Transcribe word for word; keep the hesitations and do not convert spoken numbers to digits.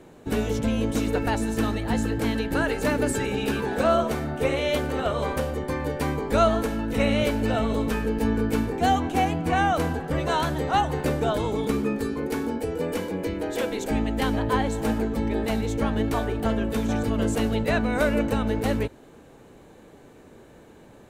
Luge team, she's the fastest on the ice that anybody's ever seen. Go, Kate, go. Go, Kate, go. Go, Kate, go. Bring on home the gold. She'll be screaming down the ice with her ukulele strumming. All the other losers gonna say we never heard her coming. Every